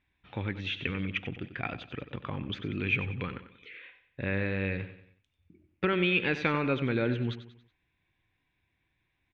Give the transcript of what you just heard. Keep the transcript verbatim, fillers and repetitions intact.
acordes extremamente complicados para tocar uma música de Legião Urbana. É... Pra mim, essa é uma das melhores músicas